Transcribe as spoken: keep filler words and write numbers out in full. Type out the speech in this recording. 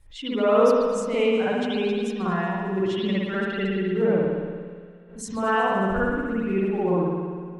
She rose with the same unchanging smile with which she had first entered the room, the smile of a perfectly beautiful woman.